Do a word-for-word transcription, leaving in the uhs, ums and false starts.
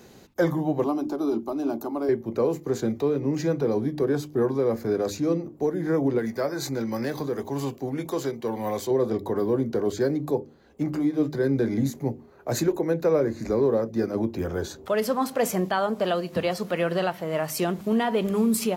El grupo parlamentario del P A N en la Cámara de Diputados presentó denuncia ante la Auditoría Superior de la Federación por irregularidades en el manejo de recursos públicos en torno a las obras del corredor interoceánico, incluido el tren del Istmo. Así lo comenta la legisladora Diana Gutiérrez. Por eso hemos presentado ante la Auditoría Superior de la Federación una denuncia